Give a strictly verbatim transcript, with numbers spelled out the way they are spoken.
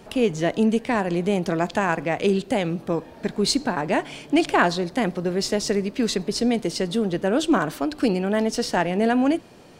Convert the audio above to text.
Parcheggia, indicare lì dentro la targa e il tempo per cui si paga. Nel caso il tempo dovesse essere di più, semplicemente si aggiunge dallo smartphone, quindi non è necessaria né la moneta